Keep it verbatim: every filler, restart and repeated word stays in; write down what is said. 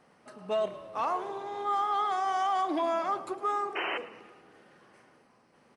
أكبر الله أكبر.